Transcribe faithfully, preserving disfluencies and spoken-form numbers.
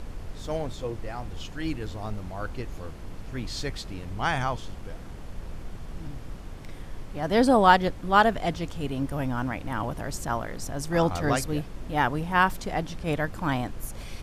so-and-so down the street is on the market for three sixty and my house is better. Yeah, there's a lot of, lot of educating going on right now with our sellers. As realtors, uh, like we that. yeah, we have to educate our clients.